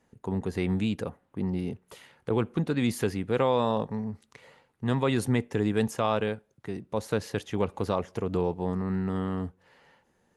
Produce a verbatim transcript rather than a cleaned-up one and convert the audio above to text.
comunque sei in vita, quindi da quel punto di vista sì, però mh, non voglio smettere di pensare che possa esserci qualcos'altro dopo, non,